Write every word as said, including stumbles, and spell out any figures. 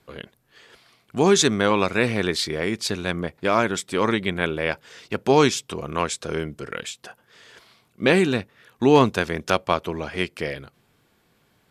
Voisimme olla rehellisiä itsellemme ja aidosti originelleja ja poistua noista ympyröistä. Meille luontevin tapa tulla hikeen